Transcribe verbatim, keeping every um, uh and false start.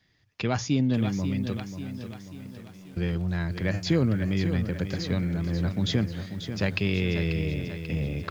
que va siendo en el momento de una creación o en el medio de una interpretación, en el medio de una función, ya que eh,